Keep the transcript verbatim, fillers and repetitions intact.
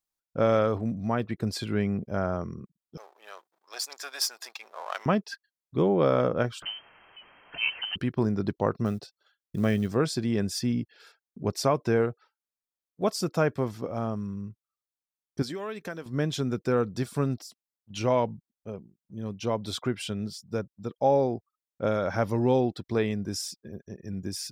uh, who might be considering, um, you know, listening to this and thinking, oh, I might go uh, actually people in the department in my university and see what's out there. What's the type of, um, because you already kind of mentioned that there are different job, uh, you know, job descriptions that, that all uh, have a role to play in this, in this